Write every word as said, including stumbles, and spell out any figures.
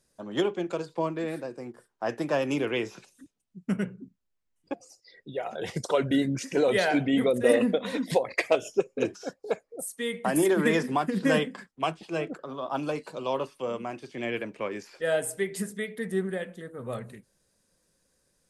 I'm a European correspondent. I think I think I need a raise. Yeah, it's called being still on, yeah, still being on the podcast. Speak. I need a raise, much like much like unlike a lot of uh, Manchester United employees. Yeah, speak to speak to Jim Ratcliffe about it.